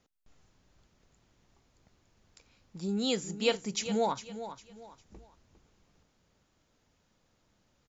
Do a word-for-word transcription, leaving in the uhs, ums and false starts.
денис сбер ты чмо